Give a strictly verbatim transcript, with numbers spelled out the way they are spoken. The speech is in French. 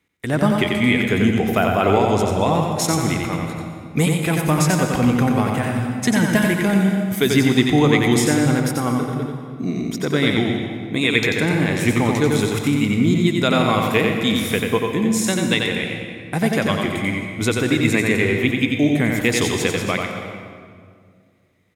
La banque Q est reconnue pour faire valoir vos avoirs sans vous les prendre. Mais quand vous pensez à votre premier compte bancaire, tu sais, dans le temps à l'école, vous faisiez vos dépôts avec vos cents dans la petite enveloppe. C'était bien beau. Mais avec le temps, ce vieux compte-là vous a coûté des milliers de dollars en frais, puis vous ne faites pas une scène d'intérêt. Avec la banque Q, vous obtenez des intérêts élevés et aucun frais sur vos services bancaires.